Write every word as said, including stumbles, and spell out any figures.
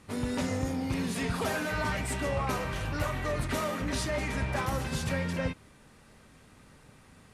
Music when the lights go out, love goes cold in the shades of thousand strange faces.